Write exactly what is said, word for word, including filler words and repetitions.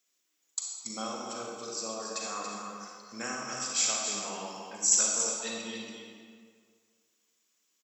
Mount Bazaar town now has a shopping mall and several Indian